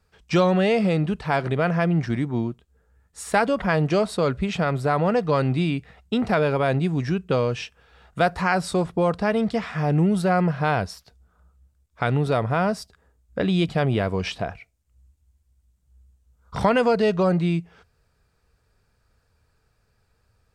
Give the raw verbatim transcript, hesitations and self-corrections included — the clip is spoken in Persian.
جامعه هندو تقریبا همین جوری بود. صد و پنجاه سال پیش هم زمان گاندی این طبقه بندی وجود داشت و تأسف بارتر این که هنوزم هست. هنوزم هست ولی یکم یواشتر. خانواده گاندی